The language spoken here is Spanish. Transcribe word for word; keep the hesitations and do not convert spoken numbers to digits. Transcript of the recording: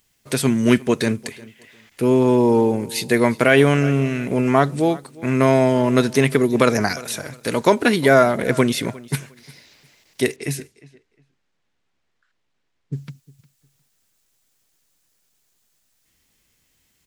son muy potentes. Tú, si te compras un, un MacBook, no, no te tienes que preocupar de nada. O sea, te lo compras y ya es buenísimo. Que es,